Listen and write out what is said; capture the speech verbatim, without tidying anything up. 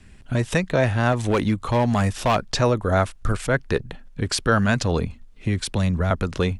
I think I have what you call my thought telegraph perfected, experimentally, he explained rapidly.